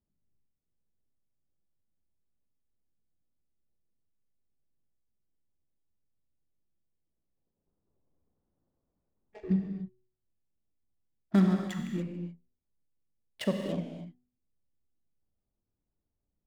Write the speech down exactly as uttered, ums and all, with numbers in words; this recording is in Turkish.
Hı hı. Hı hı. Çok iyi. Çok iyi.